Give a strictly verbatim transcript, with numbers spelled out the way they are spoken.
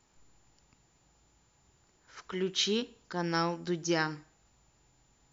включи канал дудя